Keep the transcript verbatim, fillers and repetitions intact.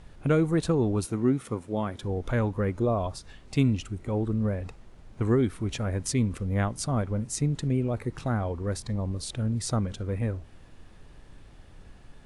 and over it all was the roof of white or pale grey glass, tinged with golden red, the roof which I had seen from the outside when it seemed to me like a cloud resting on the stony summit of a hill.